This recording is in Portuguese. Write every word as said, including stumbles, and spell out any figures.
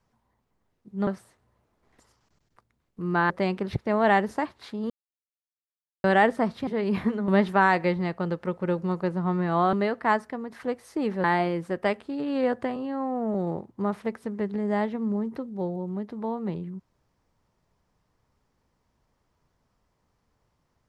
Nossa, mas tem aqueles que tem horário certinho. Horário certinho aí, numas vagas, né? Quando eu procuro alguma coisa home office. No meu caso, que é muito flexível. Mas até que eu tenho uma flexibilidade muito boa, muito boa mesmo.